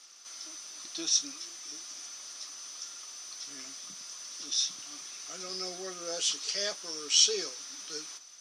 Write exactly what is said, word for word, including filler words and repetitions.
This, you know, this, I don't know whether that's a cap or a seal. The,